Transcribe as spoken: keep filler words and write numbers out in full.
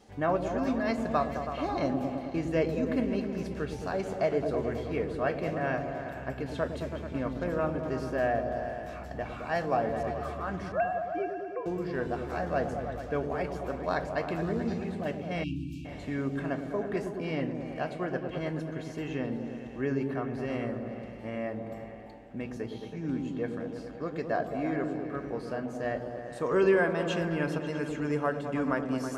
Now what's really nice about the pen is that you can make these precise edits over here. So I can uh, I can start to you know play around with this uh, the highlights, the contrast, the exposure, the highlights, the whites, the blacks. I can really use my pen to kind of focus in. That's where the pen's precision really comes in and makes a huge difference. Look at that beautiful purple sunset. So earlier I mentioned, you know, something that's really hard to do might be